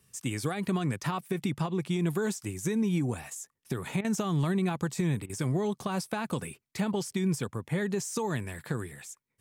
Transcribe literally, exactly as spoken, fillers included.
is ranked among the top fifty public universities in the U S Through hands-on learning opportunities and world-class faculty, Temple students are prepared to soar in their careers.